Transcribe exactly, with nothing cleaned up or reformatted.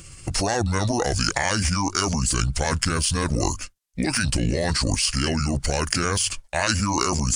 a proud member of the I Hear Everything Podcast Network. Looking to launch or scale your podcast? I Hear Everything